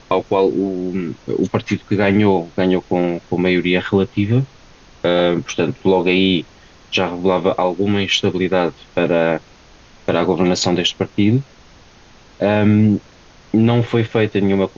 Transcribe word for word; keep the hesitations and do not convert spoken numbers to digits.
ao qual o, o partido que ganhou, ganhou com, com maioria relativa. Uh, portanto, logo aí já revelava alguma instabilidade para, para a governação deste partido. Um, não foi feita nenhuma